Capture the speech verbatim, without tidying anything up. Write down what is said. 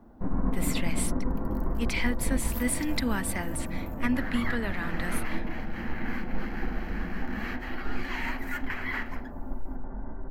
This rest, it helps us listen to ourselves and the people around us.